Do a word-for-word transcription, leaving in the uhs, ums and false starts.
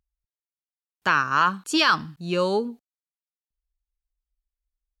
打酱油，